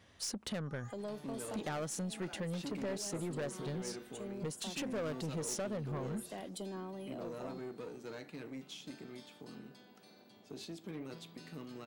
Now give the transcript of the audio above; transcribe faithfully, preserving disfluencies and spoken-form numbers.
September. The Allisons returning to their city residence, Mister Travilla to his southern home. That Janali Oval. A lot of buttons that I can't reach, she can reach for me. So she's pretty much become like